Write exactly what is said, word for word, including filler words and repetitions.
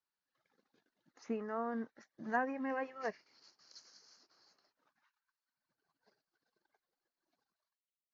Si no, n- nadie me va a ayudar.